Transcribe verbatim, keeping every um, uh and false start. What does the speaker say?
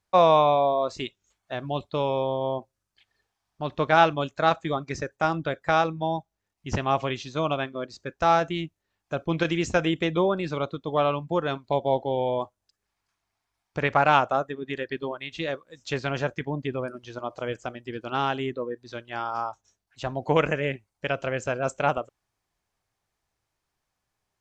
Oh, sì, è molto, molto calmo il traffico, anche se tanto è calmo, i semafori ci sono, vengono rispettati. Dal punto di vista dei pedoni, soprattutto Kuala Lumpur è un po' poco preparata, devo dire, ai pedoni. Ci, eh, ci sono certi punti dove non ci sono attraversamenti pedonali, dove bisogna, diciamo, correre per attraversare la strada.